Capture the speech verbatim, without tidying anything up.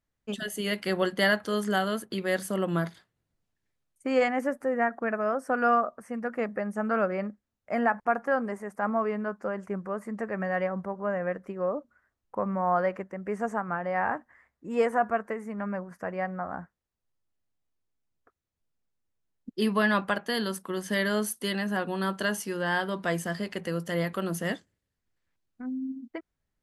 Mucho Sí, así de que voltear a todos lados y ver solo mar. sí, en eso estoy de acuerdo, solo siento que pensándolo bien, en la parte donde se está moviendo todo el tiempo, siento que me daría un poco de vértigo, como de que te empiezas a marear, y esa parte sí no me gustaría nada. Y bueno, aparte de los cruceros, ¿tienes alguna otra ciudad o paisaje que te gustaría conocer?